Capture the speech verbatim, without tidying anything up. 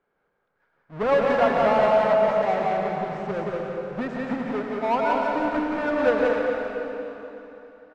Well did I die, he said, this is the honesty with their lips.